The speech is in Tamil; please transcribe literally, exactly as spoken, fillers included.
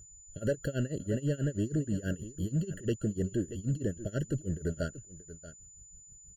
அதற்கான இணையான வேறொரு யானை எங்கே கிடைக்கும் என்று இந்திரன் பார்த்து கொண்டிருந்தான் கொண்டிருந்தான்